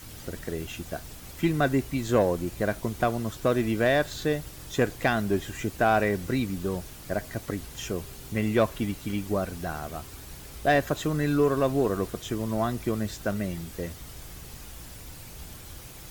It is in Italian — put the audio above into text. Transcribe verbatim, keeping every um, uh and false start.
per crescita, film ad episodi che raccontavano storie diverse cercando di suscitare brivido e raccapriccio negli occhi di chi li guardava. Beh, facevano il loro lavoro, lo facevano anche onestamente.